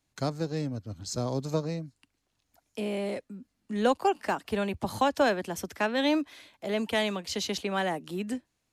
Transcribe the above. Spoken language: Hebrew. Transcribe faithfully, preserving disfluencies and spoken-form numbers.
קאברים, את מכניסה עוד דברים? לא כל כך, כאילו אני פחות אוהבת לעשות קאברים, אלא אם כן אני מרגישה שיש לי מה להגיד,